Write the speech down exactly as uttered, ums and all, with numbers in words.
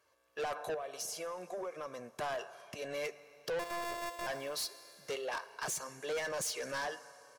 La coalición gubernamental tiene todos los años de la Asamblea Nacional